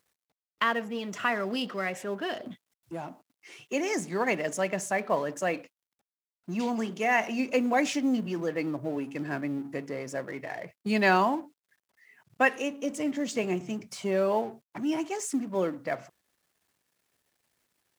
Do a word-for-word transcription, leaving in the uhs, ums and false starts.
out of the entire week where I feel good. Yeah, it is. You're right. It's like a cycle. It's like you only get you. And why shouldn't you be living the whole week and having good days every day? You know, but it, it's interesting. I think too. I mean, I guess some people are definitely